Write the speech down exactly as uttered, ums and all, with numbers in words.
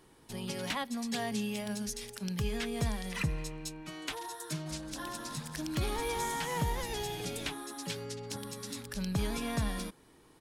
When you have nobody else, chameleon, chameleon, chameleon.